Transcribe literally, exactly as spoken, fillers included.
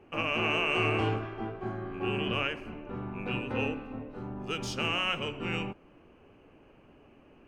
Ah, new life, new hope, the child will